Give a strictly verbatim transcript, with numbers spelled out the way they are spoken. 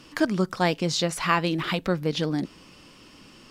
could look like is just having hypervigilant